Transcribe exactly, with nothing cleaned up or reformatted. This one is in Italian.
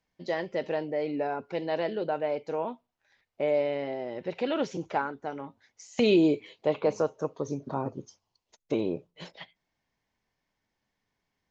Gente prende il pennarello da vetro, ehm, perché loro si incantano. Sì, perché so' troppo simpatici. Sì.